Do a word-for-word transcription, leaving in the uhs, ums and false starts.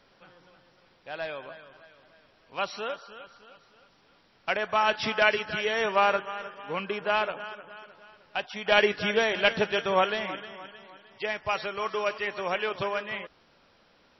क्या लायो बस अड़े बा अच्छी दाढ़ी थी है वार घोंडीदार अच्छी दाढ़ी थी वे लठ ते तो हले जै पासे लोडो अचे तो हलियो तो वने